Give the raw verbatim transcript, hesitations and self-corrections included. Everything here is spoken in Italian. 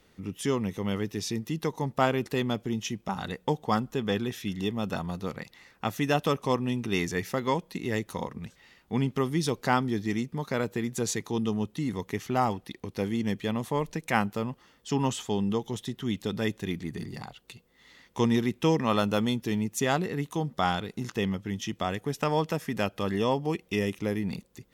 introduzione, come avete sentito, compare il tema principale, O quante belle figlie Madame Adoré, affidato al corno inglese, ai fagotti e ai corni. Un improvviso cambio di ritmo caratterizza il secondo motivo, che flauti, ottavino e pianoforte cantano su uno sfondo costituito dai trilli degli archi. Con il ritorno all'andamento iniziale ricompare il tema principale, questa volta affidato agli oboi e ai clarinetti.